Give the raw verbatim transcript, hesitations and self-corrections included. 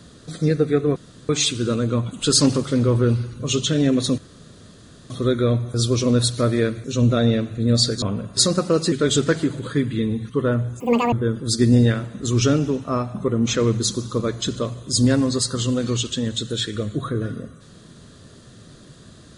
nie do wiadomości wydanego przez Sąd Okręgowy orzeczenia, mocą którego złożone w sprawie żądanie wniosek wolny. Sąd apelacyjny także takich uchybień, które wymagałyby uwzględnienia z urzędu, a które musiałyby skutkować czy to zmianą zaskarżonego orzeczenia, czy też jego uchyleniem.